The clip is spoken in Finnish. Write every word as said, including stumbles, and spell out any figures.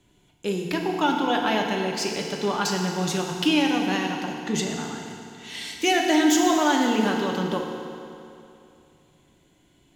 Eikä kukaan tule ajatelleeksi, että tuo asenne voisi olla kiero, väärä tai kyseenalainen. Tiedättehän, suomalainen lihatuotanto